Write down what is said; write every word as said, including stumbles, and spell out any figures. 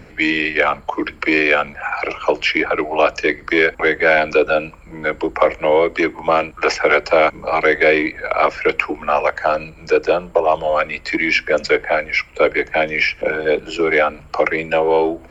بێ یان کورد بێ یان هەر خەڵکی هەر وڵاتێک بێ ڕێگایان دەدەن بپەڕنەوە. بێگومان لە سەرەتا ڕێگای ئافرەت و مناڵەکان دەدەن، بەڵام ئەوانی تریش گەنجەکانیش قوتابیەکانیش زۆریان پەڕینەوە و